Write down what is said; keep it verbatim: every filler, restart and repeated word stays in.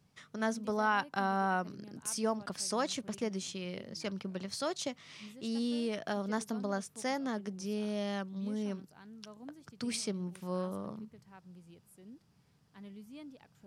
У нас была э, съемка в Сочи, последующие съемки были в Сочи, и э, у нас там была сцена, где мы тусим в